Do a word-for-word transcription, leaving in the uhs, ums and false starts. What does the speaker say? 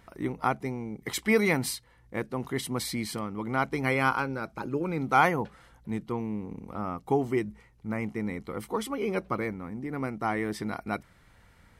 yung ating experience etong Christmas season. Huwag nating hayaan na talunin tayo nitong uh, covid nineteen na ito. Of course, mag-ingat pa rin. No? Hindi naman tayo sina- nat-